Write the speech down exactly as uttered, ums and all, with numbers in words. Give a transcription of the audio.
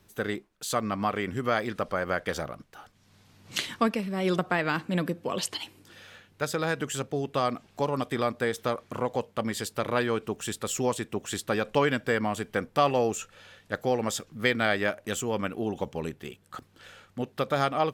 Ministeri Sanna Marin, hyvää iltapäivää Kesärantaan. Oikein hyvää iltapäivää minunkin puolestani. Tässä lähetyksessä puhutaan koronatilanteista, rokottamisesta, rajoituksista, suosituksista ja toinen teema on sitten talous ja kolmas Venäjä ja Suomen ulkopolitiikka. Mutta tähän alkuun